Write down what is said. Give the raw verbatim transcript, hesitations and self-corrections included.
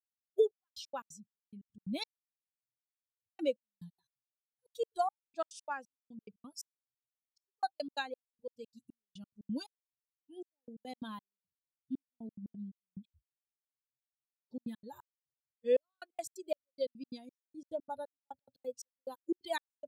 ou pas choisi pour le tourner, mais qui donc je choisis mon dépense, quand je me aller côté qui est urgent pour moi, ou même aller, ou même pour y aller là, et on décide de venir, il se passe pas et cetera. Ou t'es